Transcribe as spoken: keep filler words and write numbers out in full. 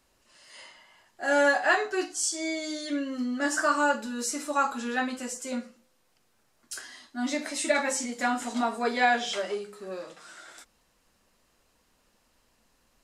Euh, un petit mascara de Sephora que j'ai jamais testé. Donc j'ai pris celui-là parce qu'il était en format voyage et que